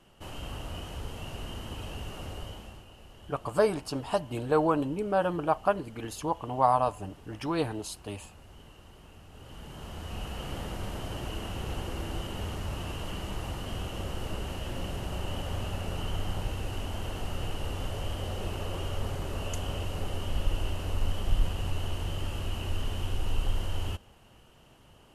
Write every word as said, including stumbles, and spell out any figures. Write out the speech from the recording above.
Leqbayel ttemḥaddin lawan-nni mi ara mlaqan deg leswaq n Waεraben, leǧwayeh n Sṭif.